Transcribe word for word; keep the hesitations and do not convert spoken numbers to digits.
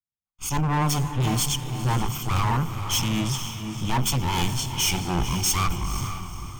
Thin rolls of paste poured with flour, cheese, yolks of eggs, sugar, and cinnamon.